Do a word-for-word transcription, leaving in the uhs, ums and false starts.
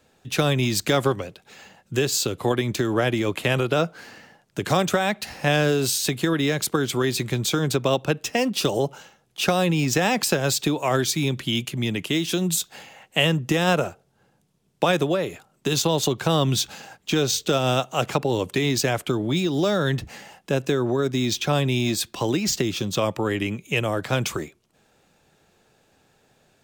Chinese government. This, according to Radio Canada. The contract has security experts raising concerns about potential Chinese access to R C M P communications and data. By the way, this also comes just uh, a couple of days after we learned that there were these Chinese police stations operating in our country.